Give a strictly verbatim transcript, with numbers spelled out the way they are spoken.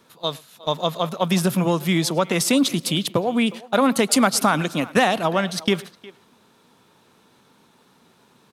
of, of, of, of these different worldviews, what they essentially teach. But what we, I don't want to take too much time looking at that. I want to just give